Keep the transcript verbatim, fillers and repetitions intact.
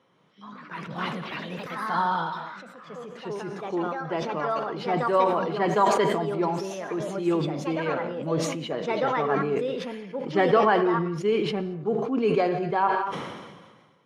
Pas le droit de parler très fort. Je suis trop, d'accord. J'adore, j'adore cette ambiance aussi au musée. Moi aussi, j'adore aller, j'adore aller au musée. J'aime beaucoup les galeries d'art.